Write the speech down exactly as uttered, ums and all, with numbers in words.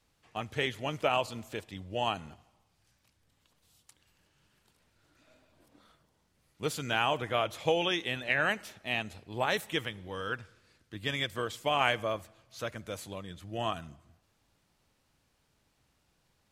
on page one thousand fifty-one. Listen now to God's holy, inerrant, and life-giving word, beginning at verse five of Second Thessalonians one.